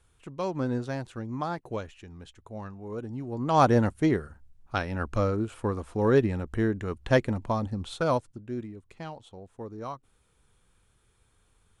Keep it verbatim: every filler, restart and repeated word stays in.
Mister Bowman is answering my question, Mister Cornwood, and you will not interfere, I interposed, for the Floridian appeared to have taken upon himself the duty of counsel for the